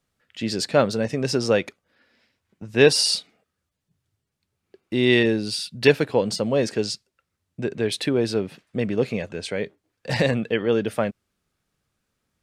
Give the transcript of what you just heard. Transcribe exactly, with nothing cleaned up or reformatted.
Jesus comes. And I think this is like, this is difficult in some ways because th- there's two ways of maybe looking at this, right? And it really defines